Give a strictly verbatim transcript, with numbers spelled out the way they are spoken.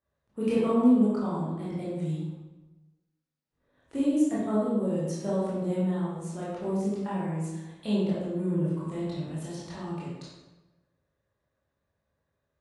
We can only look on and envy." These and other words fell from their mouths like poisoned arrows aimed at the ruin of Covento as at a target.